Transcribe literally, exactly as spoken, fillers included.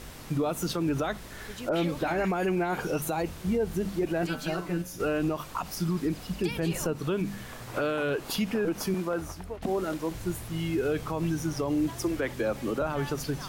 Du hast es schon gesagt. Ähm, deiner Meinung nach seid ihr, sind die Atlanta Falcons äh, noch absolut im Titelfenster drin? Äh, Titel bzw. Super Bowl, ansonsten ist die äh, kommende Saison zum Wegwerfen, oder? Habe ich das richtig